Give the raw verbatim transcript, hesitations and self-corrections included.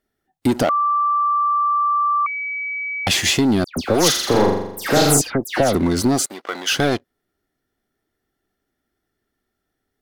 Итак, ощущение того, что, кажется, каждому из нас не помешает